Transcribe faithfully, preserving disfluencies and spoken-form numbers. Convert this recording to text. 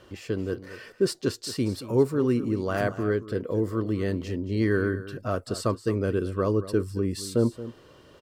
that this just seems overly elaborate and overly engineered uh, to something that is relatively simple.